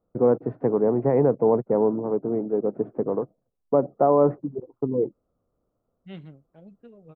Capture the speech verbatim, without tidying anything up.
করার চেষ্টা করি। আমি জানি না তোমার কেমন ভাবে তুমি এনজয় করার চেষ্টা করো, বাট তাও আর কি আসলে। হুম হুম, আমি তো